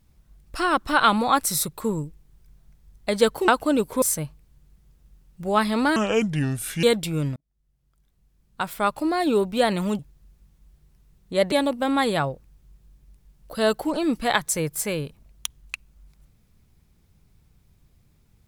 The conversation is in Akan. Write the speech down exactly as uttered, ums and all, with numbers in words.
Paapa amo ate sukuu. Ejakum akɔ ne kuro se. Boahema adi mfi aduonu. Afrakoma yɛ obi a ne ho yɛde no bɛma yaw. Kwaku impɛ atete.